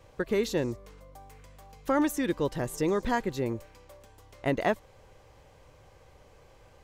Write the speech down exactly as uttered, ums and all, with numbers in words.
fabrication, pharmaceutical testing or packaging, and F